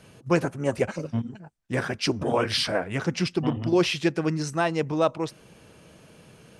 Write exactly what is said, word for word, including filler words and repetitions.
В этот момент я, я хочу больше. Я хочу, чтобы площадь этого незнания была просто